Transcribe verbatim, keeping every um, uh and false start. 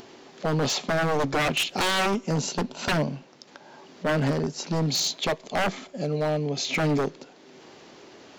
One was found with a gouged eye and slit tongue. One had its limbs chopped off, and one was strangled.